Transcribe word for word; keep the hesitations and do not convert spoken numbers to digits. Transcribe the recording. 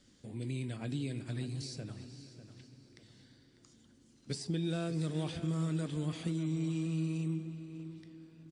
المؤمنين عليا عليه السلام. بسم الله الرحمن الرحيم.